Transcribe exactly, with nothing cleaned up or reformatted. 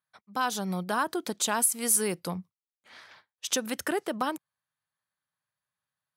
бажану дату та час візиту. Щоб відкрити банківський